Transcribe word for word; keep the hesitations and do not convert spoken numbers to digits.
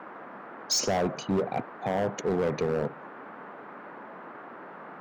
slightly apart over there.